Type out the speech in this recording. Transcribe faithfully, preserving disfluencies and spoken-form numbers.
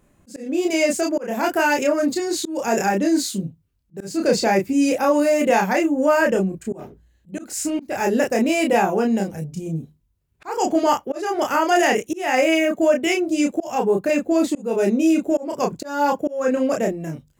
Musulmi ne saboda haka yawancin al'adunsu da suka shafi aure da haihuwa da mutuwa duk sun ta'allaƙa ne da wannan addini. Haka kuma wajen mu'amala da iyaye ko dangi ko abokai ko shugabanni ko maƙwabta ko wani waɗannan.